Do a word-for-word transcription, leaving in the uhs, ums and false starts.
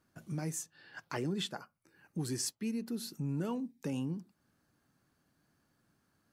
Mas aí onde está? Os espíritos não têm